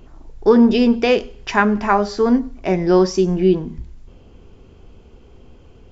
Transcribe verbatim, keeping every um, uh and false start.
Oon Jin Teik Cham Tao Soon and Loh Sin Yun